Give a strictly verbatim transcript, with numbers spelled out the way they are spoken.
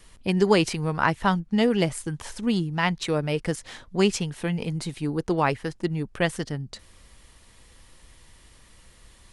In the waiting room I found no less than three mantua makers waiting for an interview with the wife of the new president.